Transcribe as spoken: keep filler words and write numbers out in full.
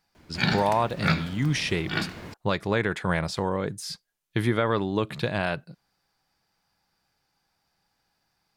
is broad and U-shaped, like later tyrannosauroids. If you've ever looked at